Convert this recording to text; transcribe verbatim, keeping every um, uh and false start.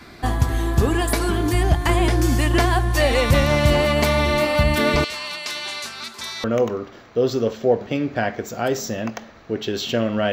Over. Those are the four ping packets I sent, which is shown right